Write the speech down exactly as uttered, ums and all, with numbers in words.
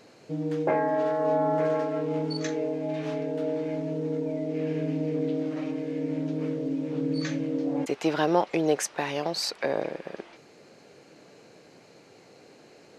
C'était vraiment une expérience euh,